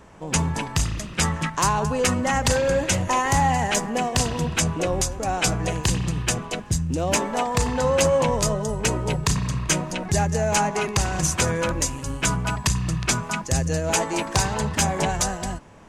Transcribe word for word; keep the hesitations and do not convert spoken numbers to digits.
I will never have no, no problem. No, no, no. Jaja are the master man. Jaja are the conqueror.